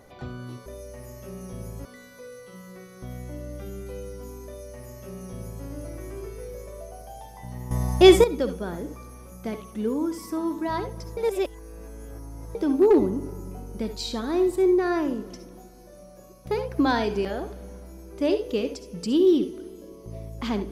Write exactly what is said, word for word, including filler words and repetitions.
Is it the bulb that glows so bright? Is it the moon that shines in night? Think, my dear, take it deep and